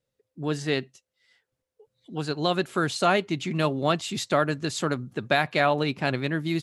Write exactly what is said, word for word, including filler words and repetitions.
was it, was it love at first sight? Did you know once you started this sort of the back alley kind of interviews